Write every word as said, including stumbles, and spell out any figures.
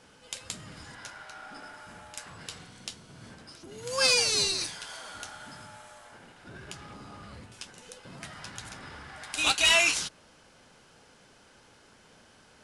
Whee! Okay.